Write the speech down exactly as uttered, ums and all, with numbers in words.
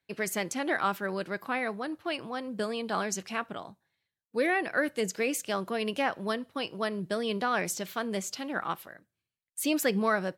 A percent tender offer would require one point one billion dollars of capital. Where on earth is Grayscale going to get one point one billion dollars to fund this tender offer? Seems like more of a